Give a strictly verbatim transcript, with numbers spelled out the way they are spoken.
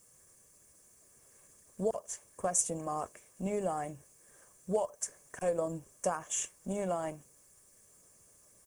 What, question mark, new line. What, colon, dash, new line.